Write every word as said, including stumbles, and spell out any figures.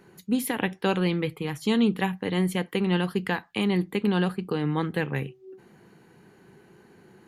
Vicerrector de Investigación y Transferencia Tecnológica en el Tecnológico de Monterrey.